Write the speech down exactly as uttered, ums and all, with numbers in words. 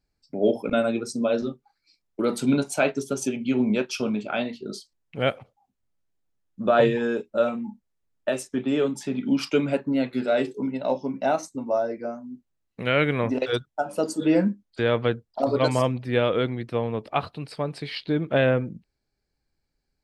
Bruch in einer gewissen Weise. Oder zumindest zeigt es, dass die Regierung jetzt schon nicht einig ist. Ja. Weil ähm, S P D und C D U-Stimmen hätten ja gereicht, um ihn auch im ersten Wahlgang ja, genau. direkt der, Kanzler zu wählen. Ja, weil zusammen haben die ja irgendwie dreihundertachtundzwanzig Stimmen, ähm,